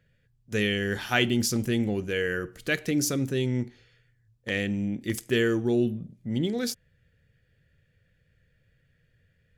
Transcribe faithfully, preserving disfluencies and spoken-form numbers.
they're hiding something or they're protecting something, and if they're rolled meaningless,